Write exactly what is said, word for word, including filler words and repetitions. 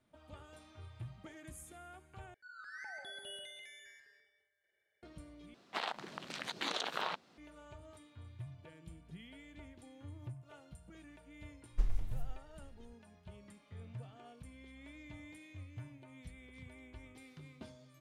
bersama. Dan dirimu telah pergi, tak mungkin kembali.